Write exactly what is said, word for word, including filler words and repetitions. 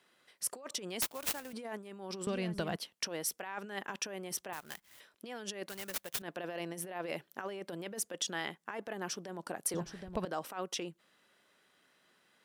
Skôr či neskôr sa ľudia nemôžu zorientovať, čo je správne a čo je nesprávne. Nielen, že je to nebezpečné pre verejné zdravie, ale je to nebezpečné aj pre našu demokraciu, našu demokraciu. Povedal Fauci.